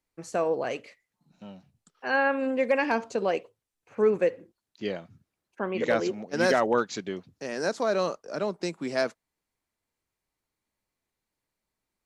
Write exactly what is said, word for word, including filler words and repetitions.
So like, hmm. um, you're gonna have to like prove it. Yeah. For me you to got believe. Some, and you got work to do. And that's why I don't. I don't think we have